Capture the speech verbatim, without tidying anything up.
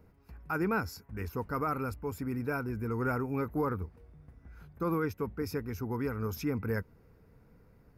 además de socavar las posibilidades de lograr un acuerdo. Todo esto pese a que su gobierno siempre ha